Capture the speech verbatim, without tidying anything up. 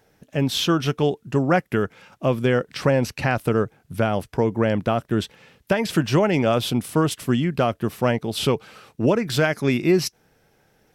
and surgical director of their transcatheter valve program. Doctors, thanks for joining us. And first for you, Doctor Frankel. So what exactly is